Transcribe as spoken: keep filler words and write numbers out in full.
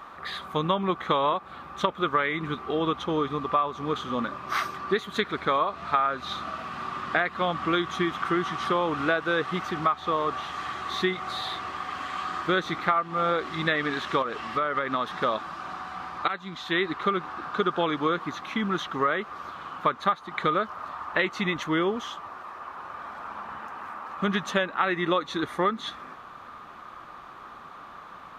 Phenomenal car, top of the range with all the toys and all the bells and whistles on it. This particular car has aircon, Bluetooth, cruise control, leather, heated massage, seats, Versi camera, you name it, it's got it. Very, very nice car. As you can see, the colour, colour bodywork is Cumulus grey, fantastic colour, eighteen inch wheels, one hundred ten L E D lights at the front,